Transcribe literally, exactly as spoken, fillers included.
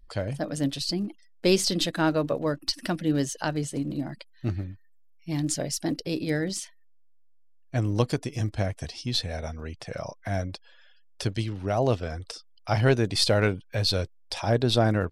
Okay. That was interesting. Based in Chicago, but worked, the company was obviously in New York. Mm-hmm. And so I spent eight years. And look at the impact that he's had on retail. And to be relevant, I heard that he started as a tie designer at